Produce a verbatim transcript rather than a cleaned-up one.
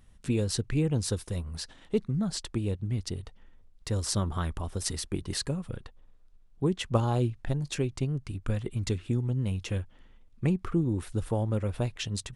fierce appearance of things, it must be admitted, till some hypothesis be discovered, which by penetrating deeper into human nature may prove the former affections to